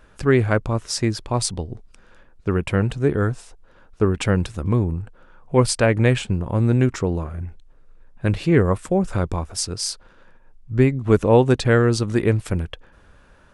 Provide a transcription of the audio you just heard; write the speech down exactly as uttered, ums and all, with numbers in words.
three hypotheses possible: the return to the Earth, the return to the Moon, or stagnation on the neutral line. And here a fourth hypothesis, big with all the terrors of the infinite,